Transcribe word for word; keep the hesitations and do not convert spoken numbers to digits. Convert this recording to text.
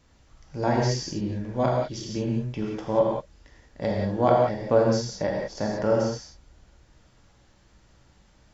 lies in what is being tutored and what happens at centres